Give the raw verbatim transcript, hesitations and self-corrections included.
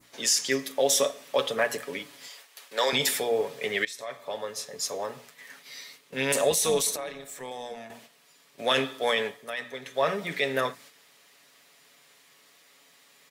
is killed also automatically. No need for any restart commands and so on. Mm, also, starting from one point nine point one, you can now